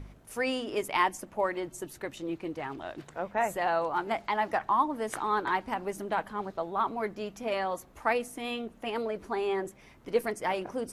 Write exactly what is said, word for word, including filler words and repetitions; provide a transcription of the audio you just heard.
free is ad-supported subscription you can download. Okay. So, um, that, and I've got all of this on i pad wisdom dot com with a lot more details, pricing, family plans, the difference. I include